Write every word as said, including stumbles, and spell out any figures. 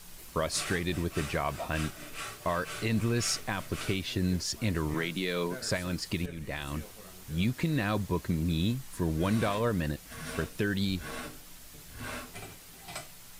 Frustrated with the job hunt? Are endless applications and radio silence getting you down? You can now book me for one dollar a minute for thirty